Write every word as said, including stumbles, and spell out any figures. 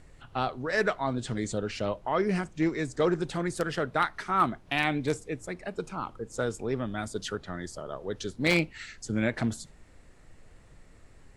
Uh, read on the Tony Soto Show. All you have to do is go to the tony soto show dot com and just, it's like at the top, it says leave a message for Tony Soto, which is me. So then it comes